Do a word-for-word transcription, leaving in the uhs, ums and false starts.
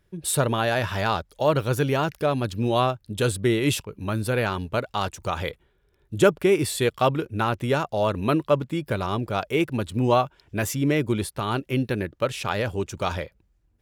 سرمایۂ حیات اور غزلیات کا مجموعہ جذبِ عشق منظرِ عام پر آ چکا ہے، جبکہ اس سے قبل نعتیہ اور منقبتی کلام کا ایک مجموعہ نسیمِ گلستان انٹرنیٹ پر شائع ہو چکا ہے۔